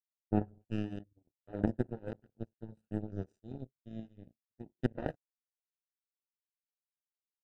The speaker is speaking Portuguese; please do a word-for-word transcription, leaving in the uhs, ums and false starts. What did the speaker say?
Porque a luta do rap tem uns filmes assim que, que bate